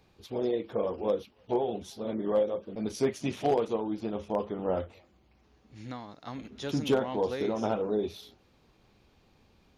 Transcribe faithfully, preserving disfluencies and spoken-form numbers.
The twenty-eight car was, boom, slammed me right up. And the sixty-four is always in a fucking wreck. No, I'm just Two in the wrong place. They don't know how to race.